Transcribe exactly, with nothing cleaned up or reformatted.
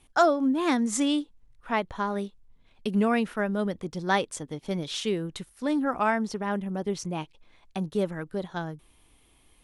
"Oh, Mamsie!" cried Polly, ignoring for a moment the delights of the finished shoe, to fling her arms around her mother's neck and give her a good hug.